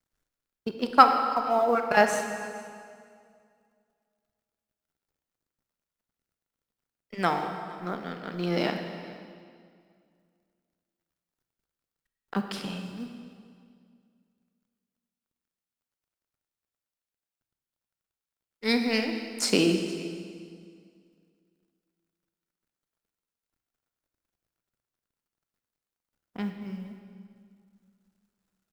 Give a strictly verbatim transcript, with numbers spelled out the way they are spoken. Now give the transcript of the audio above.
¿Y y cómo cómo abordas? No, no, no, no, ni idea. Okey. Ujú, sí. Ujú.